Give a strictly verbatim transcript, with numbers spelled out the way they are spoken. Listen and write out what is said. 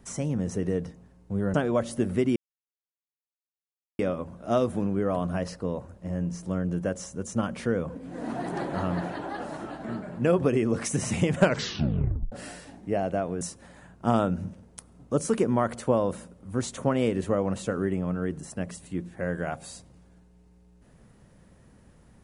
same as they did when we were. We watched the video of when we were all in high school and learned that that's that's not true. Um, nobody looks the same, actually. Yeah, that was. Um, let's look at Mark twelve, verse twenty-eight is where I want to start reading. I want to read this next few paragraphs.